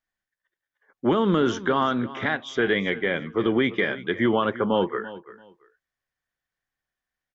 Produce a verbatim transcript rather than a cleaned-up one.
Wilma's gone cat-sitting again for the weekend if you want to come over.